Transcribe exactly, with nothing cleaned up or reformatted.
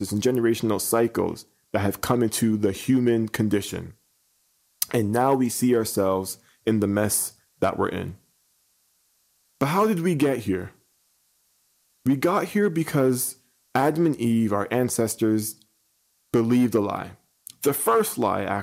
and generational cycles that have come into the human condition. And now we see ourselves in the mess that we're in. But how did we get here? We got here because Adam and Eve, our ancestors, believed a lie. The first lie,